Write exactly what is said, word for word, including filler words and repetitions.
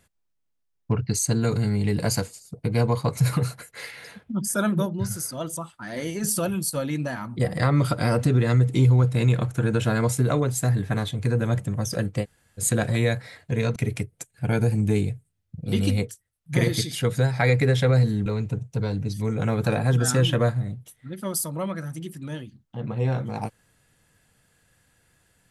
كرة السلة وإيمي، للأسف إجابة خاطئة. بس انا مجاوب نص السؤال صح، يعني ايه السؤال السؤالين ده يا عم؟ يا يا عم خ- اعتبر يا عم، إيه هو تاني أكتر رياضة شعبية؟ أصل الأول سهل، فأنا عشان كده دمجت مع سؤال تاني. بس لا، هي رياضة كريكت، رياضة هندية. يعني هي كريكت. كريكت، ماشي. شفتها حاجة كده شبه ال- لو أنت بتتابع البيسبول، أنا ما بتابعهاش عارفها يا بس هي عم، شبهها يعني. عارفها بس عمرها ما كانت هتيجي في دماغي. ما هي